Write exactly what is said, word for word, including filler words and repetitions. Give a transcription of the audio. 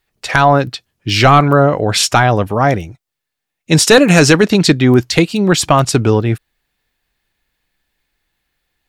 talent, genre, or style of writing. Instead, it has everything to do with taking responsibility